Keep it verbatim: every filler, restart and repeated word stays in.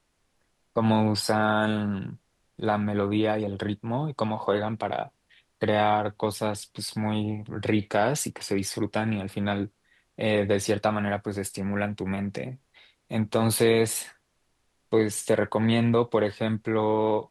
cómo usan la melodía y el ritmo y cómo juegan para crear cosas pues muy ricas y que se disfrutan y al final eh, de cierta manera pues estimulan tu mente. Entonces, pues te recomiendo, por ejemplo,